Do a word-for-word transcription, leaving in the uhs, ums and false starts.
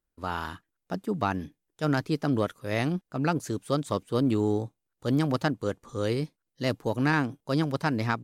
ว่าปัจจุบันเจ้าหน้าที่ตำรวจแขวงกำลังสืบสวนสอบสวนอยู่เพิ่นยังบ่ทันเปิดเผยและพวกนางก็ยังบ่ทันได้รับ